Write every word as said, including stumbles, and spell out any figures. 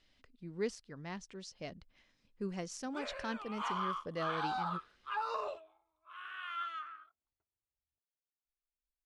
You risk your master's head, who has so much confidence in your fidelity and who